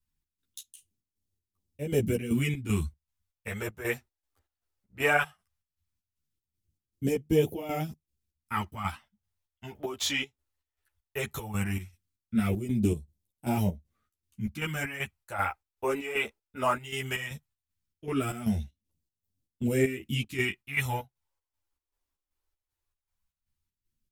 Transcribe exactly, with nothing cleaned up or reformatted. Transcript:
emepere windo emepe, bịa mepekwa akwa mkpochi ekowere na windo ahụ, nke mere ka onye nọ n'ime ụlọ ahụ nwee ike ịhụ